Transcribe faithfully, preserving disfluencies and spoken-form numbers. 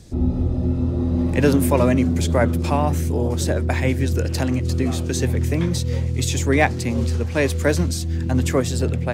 It doesn't follow any prescribed path or set of behaviours that are telling it to do specific things. It's just reacting to the player's presence and the choices that the player